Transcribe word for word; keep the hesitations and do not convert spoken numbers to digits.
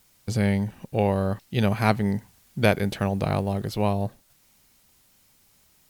or, you know, having that internal dialogue as well.